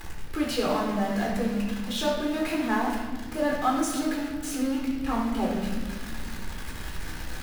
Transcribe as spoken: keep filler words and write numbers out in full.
Pretty ornament, I think. A shop window can have, get an honest looking, sleek, plump cabin.